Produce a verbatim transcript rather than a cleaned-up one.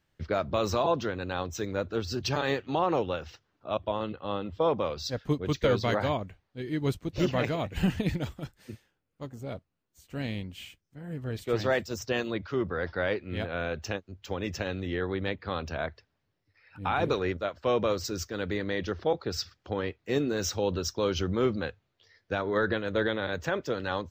We've got Buzz Aldrin announcing that there's a giant monolith up on, on Phobos. Yeah, put, put there by right. God. It was put there by God. You know, fuck is that? Strange. Very, very strange. Goes right to Stanley Kubrick, right? In yep. uh, ten, twenty ten, the year we make contact. Indeed. I believe that Phobos is going to be a major focus point in this whole disclosure movement. That we're gonna, they're going to attempt to announce